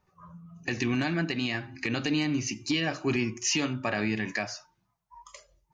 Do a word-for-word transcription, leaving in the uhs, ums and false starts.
El tribunal mantenía que no tenía ni siquiera jurisdicción para oír el caso.